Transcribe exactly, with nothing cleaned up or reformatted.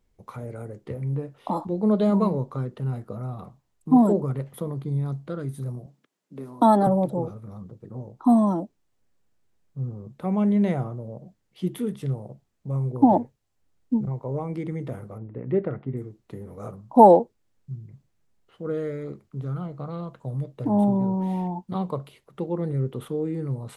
変えられて、んで、あ、僕の電話番うん、号は変えてないから、向はい。こうがれその気になったらいつでも電話あ、かかってくるなるほど。はずなんだけど、はい。うん、たまにね、あの、非通知の番号ほで、う。うん、なんかワン切りみたいな感じで、出たら切れるっていうのがある。ほうん、それじゃないかなとか思ったう。りもするけど、あなんか聞くところによると、そういうのは